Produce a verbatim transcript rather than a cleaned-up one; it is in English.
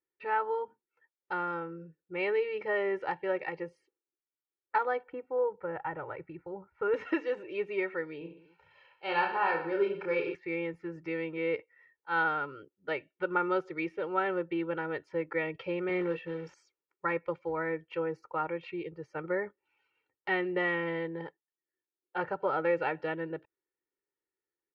travel. Um, mainly because I feel like I just I like people, but I don't like people. So this is just easier for me. And I've had really great experiences doing it. Um, like the my most recent one would be when I went to Grand Cayman, which was right before Joy's Squad Retreat in December. And then a couple others I've done in the